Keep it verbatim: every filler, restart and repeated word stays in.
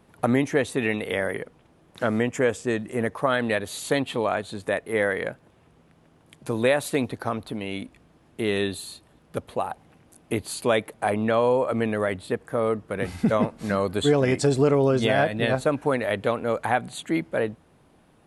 I'm interested in an area. I'm interested in a crime that essentializes that area. The last thing to come to me is the plot. It's like I know I'm in the right zip code, but I don't know the street. Really, it's as literal as yeah, that? And then yeah, and at some point I don't know. I have the street, but I